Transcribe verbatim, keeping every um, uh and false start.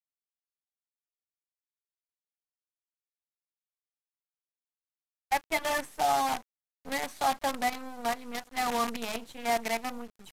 É porque não é só, não é só também o alimento, né? O ambiente, ele agrega muito